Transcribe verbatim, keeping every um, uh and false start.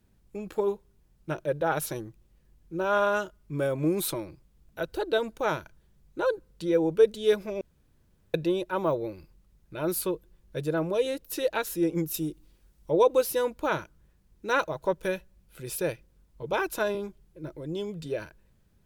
mpo na ɛda asen na maamu nson. Ɛtɔ da mpo a na deɛ wɔbɛdie ho den ama wɔn. Nanso agyinamoa yi te aseɛ nti ɔwɔ bosea mpo a na wakɔpɛ firi sɛ ɔbaatan na onim deɛ